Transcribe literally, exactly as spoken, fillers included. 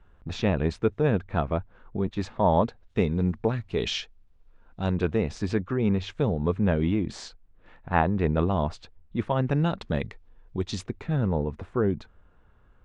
The shell is the third cover, which is hard, thin and blackish. Under this is a greenish film of no use, and in the last you find the nutmeg, which is the kernel of the fruit.